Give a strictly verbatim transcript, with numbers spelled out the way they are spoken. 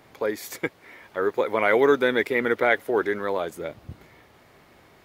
placed. I repl- when I ordered them, it came in a pack four. Didn't realize that.